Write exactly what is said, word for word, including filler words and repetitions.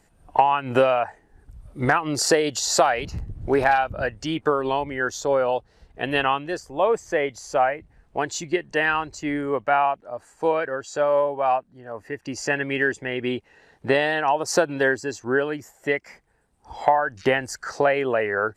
On the Mountain Sage site, we have a deeper, loamier soil. And then on this Low Sage site, once you get down to about a foot or so, about, you know, fifty centimeters maybe, then all of a sudden there's this really thick, hard, dense clay layer